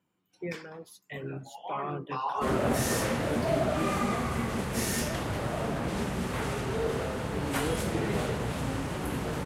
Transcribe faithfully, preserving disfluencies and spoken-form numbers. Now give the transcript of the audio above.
He announced and starred the countless